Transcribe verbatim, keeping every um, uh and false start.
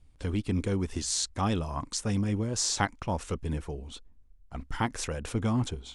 Though he can go with his skylarks, they may wear sackcloth for pinafores, and packthread for garters.